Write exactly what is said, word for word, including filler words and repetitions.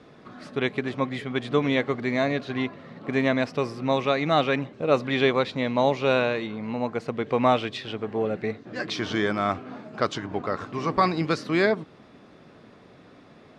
z których kiedyś mogliśmy być dumni jako gdynianie, czyli Gdynia miasto z morza i marzeń. Teraz bliżej właśnie morze i mogę sobie pomarzyć, żeby było lepiej. Jak się żyje na Kaczych Bukach? Dużo pan inwestuje?